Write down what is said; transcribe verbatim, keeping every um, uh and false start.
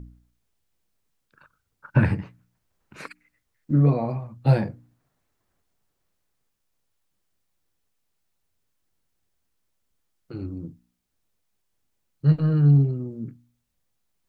はい。うわー、はい。うん。うーん。